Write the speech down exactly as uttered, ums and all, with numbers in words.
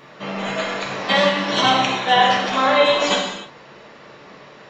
and puff that pint.